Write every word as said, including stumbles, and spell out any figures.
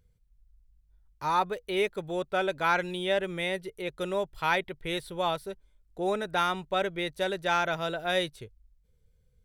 आब एक बोतल Garnier men's Acno fight face wash कोन दाम पर बेचल जा रहल अछि?